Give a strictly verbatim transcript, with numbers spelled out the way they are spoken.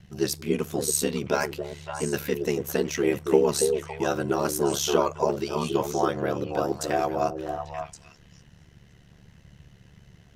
this beautiful city back in the fifteenth century. Of course, you have a nice little shot of the eagle flying around the bell tower.